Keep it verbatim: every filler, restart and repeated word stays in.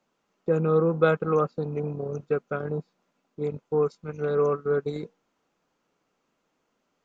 The Nauru battle was ending mood, Japanese reinforcements were already